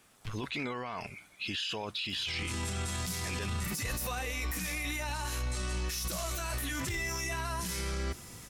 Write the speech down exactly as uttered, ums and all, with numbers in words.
Looking around, he sought his sheep, and then... Где твои крылья? Что так любил я?